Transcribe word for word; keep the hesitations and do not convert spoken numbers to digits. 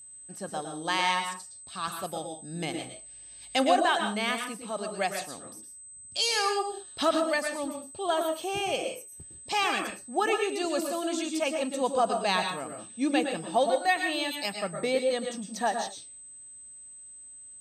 until the last possible minute. And what about nasty public restrooms? Ew, public restrooms plus kids. Parents, what do you do as soon as you take them to a public bathroom? You make them hold up their hands and forbid them to touch